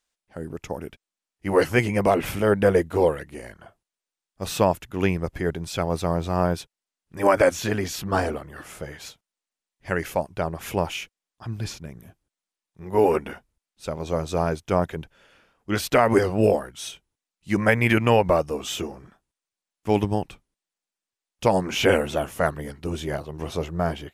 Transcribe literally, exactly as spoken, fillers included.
Harry retorted. You were thinking about Fleur Delacour again. A soft gleam appeared in Salazar's eyes. You want that silly smile on your face. Harry fought down a flush. I'm listening. Good. Salazar's eyes darkened. We'll start with wards. You may need to know about those soon. Voldemort? Tom shares our family enthusiasm for such magic.